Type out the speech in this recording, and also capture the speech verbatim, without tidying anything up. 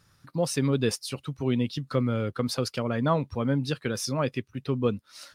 C'est modeste, surtout pour une équipe comme, euh, comme South Carolina. On pourrait même dire que la saison a été plutôt bonne.